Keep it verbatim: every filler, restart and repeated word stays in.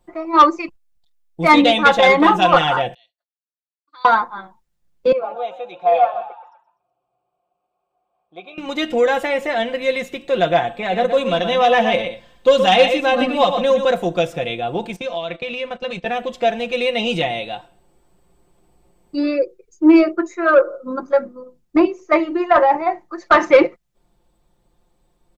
हैं उसी उसी टाइम पे शाहरुख खान सामने आ जाता है। हाँ हाँ ये वो ऐसे दिखाया था। लेकिन मुझे थोड़ा सा ऐसे अनरियलिस्टिक तो लगा कि अगर कोई मरने वाला है तो जाहिर सी बात है कि वो अपने ऊपर फोकस करेगा, वो किसी और के लिए मतलब इतना कुछ करने के लिए नहीं जाएगा। ये इसमें कुछ मतलब नहीं सही भी लगा है कुछ परसेंट।